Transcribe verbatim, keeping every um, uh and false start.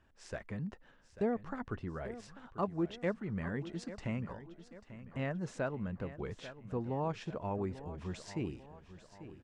Second, there are property rights, of which every marriage is a tangle, and the settlement of which the law should always oversee.